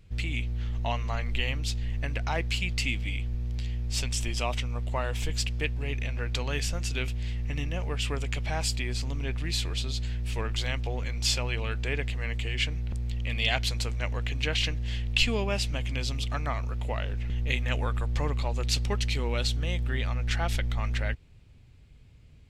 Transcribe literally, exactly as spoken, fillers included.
P, online games, and I P T V. Since these often require fixed bit rate and are delay sensitive, and in networks where the capacity is limited resources, for example in cellular data communication, in the absence of network congestion, Q o S mechanisms are not required. A network or protocol that supports Q o S may agree on a traffic contract